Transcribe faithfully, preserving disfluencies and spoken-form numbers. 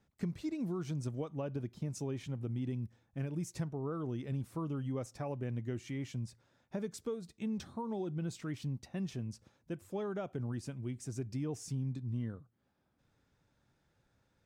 Competing versions of what led to the cancellation of the meeting, and at least temporarily any further U S Taliban negotiations, have exposed internal administration tensions that flared up in recent weeks as a deal seemed near.